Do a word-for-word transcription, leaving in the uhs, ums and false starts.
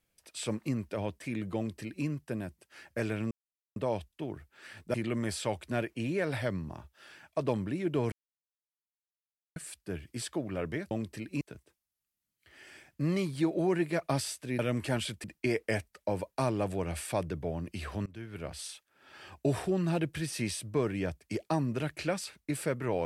som inte har tillgång till internet eller en dator, där till och med saknar el hemma, ja, de blir ju då efter i skolarbetet till internet. Nioåriga Astrid de kanske är ett av alla våra fadderbarn i Honduras, och hon hade precis börjat i andra klass i februari